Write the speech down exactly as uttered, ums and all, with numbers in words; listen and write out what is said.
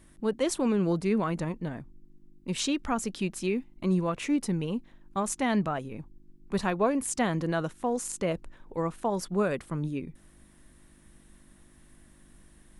What this woman will do, I don't know. If she prosecutes you, and you are true to me, I'll stand by you. But I won't stand another false step or a false word from you.